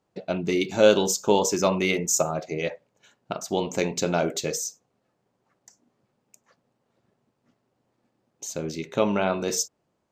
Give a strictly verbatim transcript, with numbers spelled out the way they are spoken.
and the hurdles course is on the inside here. That's one thing to notice. So as you come round this